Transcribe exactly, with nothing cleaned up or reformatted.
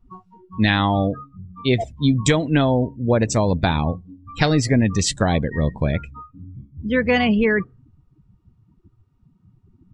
Now, if you don't know what it's all about, Kelly's going to describe it real quick. You're going to hear